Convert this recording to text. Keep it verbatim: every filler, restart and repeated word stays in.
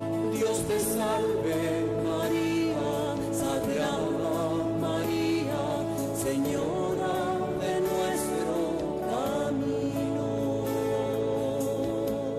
Dios te salve María, Sagrada María, Señora de nuestro camino.